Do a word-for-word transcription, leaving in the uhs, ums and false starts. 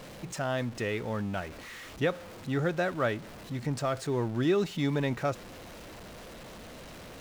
time, day or night. Yep, you heard that right. You can talk to a real human and customer